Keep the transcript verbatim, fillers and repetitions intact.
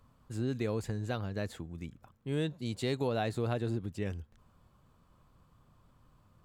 只是流程上还在处理吧。因为以结果来说，它就是不见了。